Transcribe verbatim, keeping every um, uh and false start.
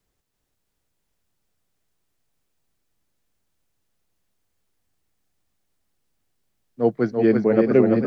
No, pues bien, buena pregunta.